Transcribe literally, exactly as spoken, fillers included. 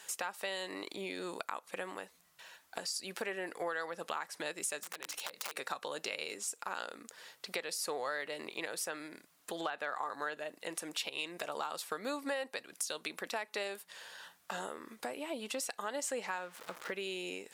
stuff in, you outfit him with a, you put it in order with a blacksmith. He says it's going to take a couple of days um, to get a sword and, you know, some leather armor that and some chain that allows for movement, but it would still be protective. Um, but yeah, you just honestly have a pretty